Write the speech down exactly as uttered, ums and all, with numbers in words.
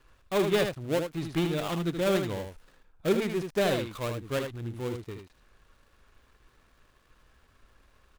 Oh yes, and what is Bina undergoing of? Only this day, cried a great many voices.